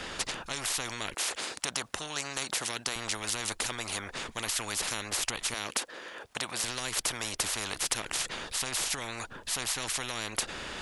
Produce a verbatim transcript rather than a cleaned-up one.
oh so much, that the appalling nature of our danger was overcoming him when I saw his hand stretch out. But it was life to me to feel its touch, so strong, so self-reliant,